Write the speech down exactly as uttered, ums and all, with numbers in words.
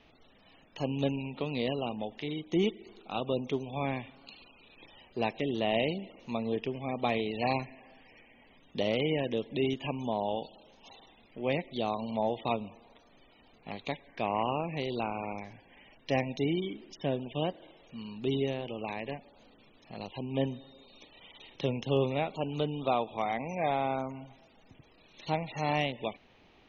Thanh minh có nghĩa là một cái tiết ở bên Trung Hoa, là cái lễ mà người Trung Hoa bày ra để được đi thăm mộ, quét dọn mộ phần, à, cắt cỏ hay là trang trí sơn phết, bia đồ lại đó, à, là thanh minh. Thường thường á, thanh minh vào khoảng à, tháng hai hoặc